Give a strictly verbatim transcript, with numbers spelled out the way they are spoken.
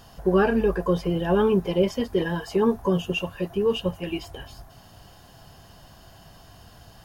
jugar lo que consideraban intereses de la nación con sus objetivos socialistas.